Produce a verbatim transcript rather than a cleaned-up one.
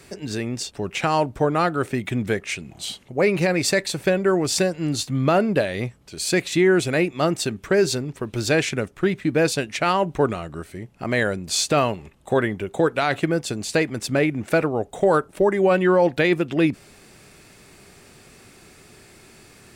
sentencings for child pornography convictions. A Wayne County sex offender was sentenced Monday to six years and eight months in prison for possession of prepubescent child pornography. I'm Aaron Stone. According to court documents and statements made in federal court, forty-one-year-old David Lee